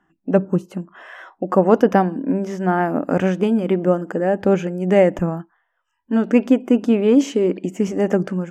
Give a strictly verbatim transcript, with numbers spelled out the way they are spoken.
допустим. У кого-то там, не знаю, рождение ребенка, да, тоже не до этого. Ну, какие-то такие вещи, и ты всегда так думаешь,